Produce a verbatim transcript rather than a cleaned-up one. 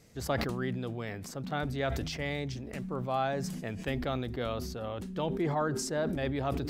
Just like a read in the wind. Sometimes you have to change and improvise and think on the go. So don't be hard set. Maybe you'll have to